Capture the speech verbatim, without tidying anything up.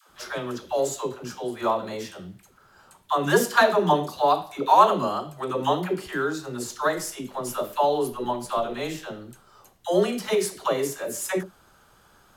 train, which also controls the automation. On this type of monk clock, the automa, where the monk appears in the strike sequence that follows the monk's automation, only takes place at six